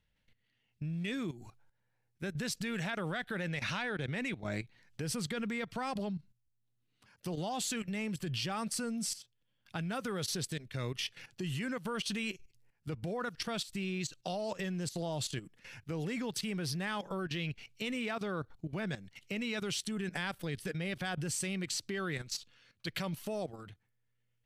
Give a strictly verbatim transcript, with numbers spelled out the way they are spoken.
knew that this dude had a record and they hired him anyway, this is going to be a problem. The lawsuit names the Johnsons, another assistant coach, the university, the board of trustees, all in this lawsuit. The legal team is now urging any other women, any other student athletes that may have had the same experience to come forward